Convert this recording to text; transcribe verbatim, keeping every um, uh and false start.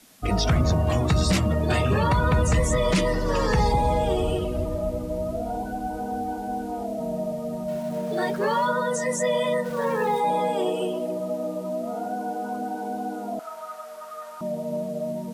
Constraints imposes on the pain. Like roses in the rain.